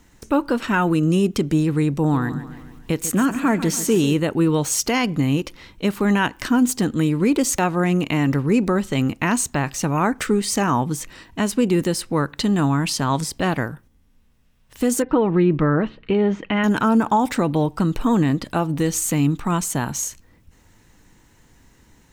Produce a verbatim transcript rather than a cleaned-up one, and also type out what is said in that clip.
Spoke of how we need to be reborn. It's not hard to see that we will stagnate if we're not constantly rediscovering and rebirthing aspects of our true selves as we do this work to know ourselves better. Physical rebirth is an unalterable component of this same process.